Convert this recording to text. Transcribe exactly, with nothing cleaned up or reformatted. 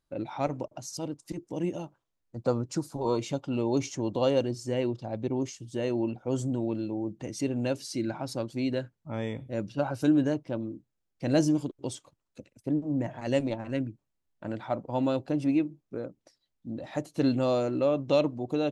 الحرب أثرت فيه بطريقة. انت بتشوف شكل وشه اتغير ازاي وتعبير وشه ازاي والحزن وال- والتأثير النفسي اللي حصل فيه ده. ايوه. يعني بصراحة الفيلم ده كان كان لازم ياخد اوسكار. كان فيلم عالمي عالمي عن الحرب. هو ما كانش بيجيب حتة اللي هو اللي هو الضرب وكده،